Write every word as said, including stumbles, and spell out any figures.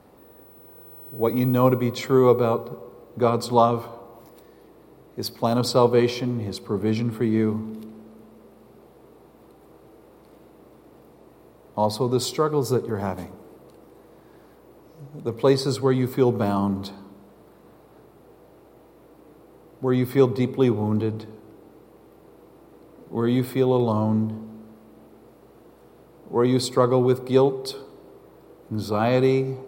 What you know to be true about God's love, His plan of salvation, His provision for you. Also the struggles that you're having. The places where you feel bound, where you feel deeply wounded, where you feel alone, where you struggle with guilt, anxiety,